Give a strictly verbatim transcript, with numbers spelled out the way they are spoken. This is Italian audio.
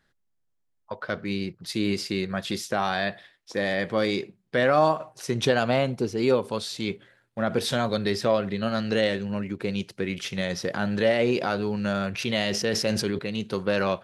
Ho capito, sì, sì, ma ci sta, eh. Se poi, però, sinceramente, se io fossi una persona con dei soldi, non andrei ad uno you can eat per il cinese, andrei ad un cinese senza you can eat, ovvero